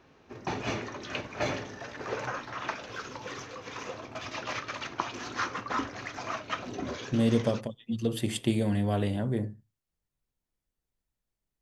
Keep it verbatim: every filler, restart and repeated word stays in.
मेरे पापा मतलब सिक्सटी के होने वाले हैं अभी।